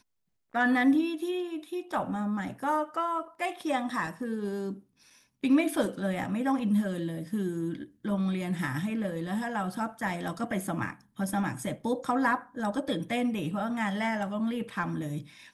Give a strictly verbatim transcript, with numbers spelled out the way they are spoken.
ตอนนั้นที่ที่ที่จบมาใหม่ก็ก็ใกล้เคียงค่ะคือปิงไม่ฝึกเลยอ่ะไม่ต้องอินเทอร์เลยคือโรงเรียนหาให้เลยแล้วถ้าเราชอบใจเราก็ไปสมัครพอสมัครเสร็จปุ๊บเขารับเราก็ตื่นเต้นดิเพราะว่างานแรกเราก็ต้องรีบทำเลย